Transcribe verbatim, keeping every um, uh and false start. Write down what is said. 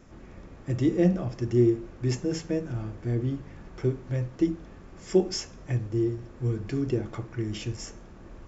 at the end of the day businessmen are very pragmatic folks and they will do their calculations